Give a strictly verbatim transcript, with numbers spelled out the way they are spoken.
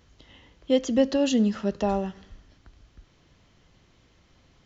я тебя тоже не хватало